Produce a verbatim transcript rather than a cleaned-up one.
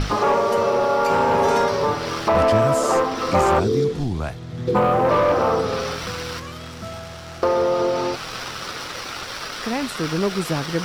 Večeras iz Radio Pule. Krajem studenog u Zagrebu